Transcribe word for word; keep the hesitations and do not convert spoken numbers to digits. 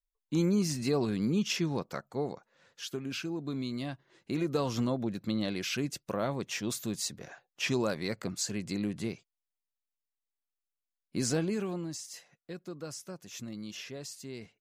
И не сделаю ничего такого, что лишило бы меня или должно будет меня лишить права чувствовать себя человеком среди людей. Изолированность — это достаточное несчастье